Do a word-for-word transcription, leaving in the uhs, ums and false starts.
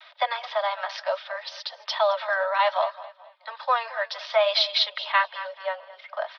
Then I said I must go first and tell of her arrival, imploring her to say she should be happy with young Heathcliff.